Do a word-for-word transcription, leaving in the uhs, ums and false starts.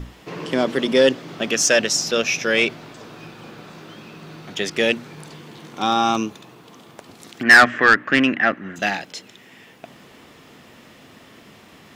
Came out pretty good. Like I said, it's still straight, which is good. Um, now for cleaning out that.